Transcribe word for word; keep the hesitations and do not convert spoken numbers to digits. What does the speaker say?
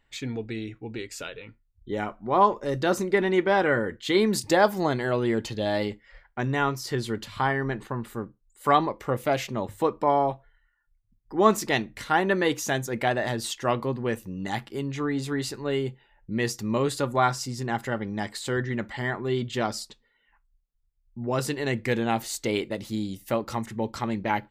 will be will be exciting. Yeah, well, it doesn't get any better. James Devlin earlier today announced his retirement from for, from professional football. Once again, kind of makes sense. A guy that has struggled with neck injuries recently, missed most of last season after having neck surgery, and apparently just wasn't in a good enough state that he felt comfortable coming back